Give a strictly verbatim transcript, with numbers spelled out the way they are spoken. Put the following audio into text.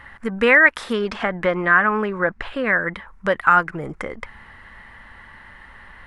The barricade had been not only repaired, but augmented.